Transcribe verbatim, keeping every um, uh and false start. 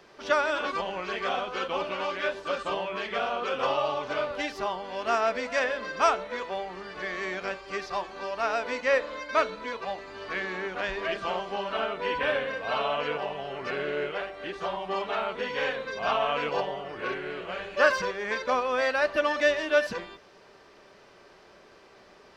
Ce sont les gars de Donjon-Longuet, ce sont les gars de l'Ange qui sont navigués, Maluron, Lurette, qui sont pour naviguer, Maluron, Lurette. Ils sont pour naviguer, Maluron, Lurette, ils sont pour naviguer, Maluron, Lurette. De ces goélettes longuées, de ces